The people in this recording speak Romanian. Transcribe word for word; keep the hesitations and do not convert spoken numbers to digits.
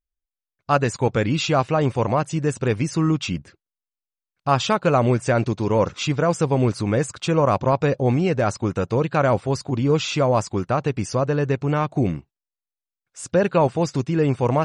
A descoperi și afla informații despre visul lucid. Așa că la mulți ani tuturor și vreau să vă mulțumesc celor aproape o mie de ascultători care au fost curioși și au ascultat episoadele de până acum. Sper că au fost utile informații.